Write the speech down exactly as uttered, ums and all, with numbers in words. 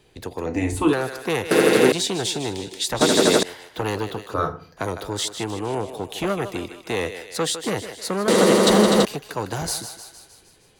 いうところで、そうじゃなくて自分自身の信念に従ってトレードとかあの投資っていうものをこう極めていって、そしてその中でちゃんと結果を出す